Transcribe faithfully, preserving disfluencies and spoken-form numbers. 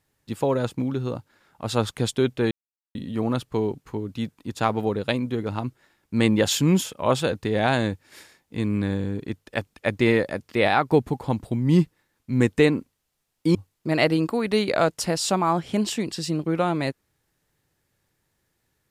de får deres muligheder, og så kan støtte Jonas på, på de etaper, hvor det rendyrket ham. Men jeg synes også, at det er en, et, at, at det, at det er at gå på kompromis med den. Men er det en god idé at tage så meget hensyn til sine ryttere med?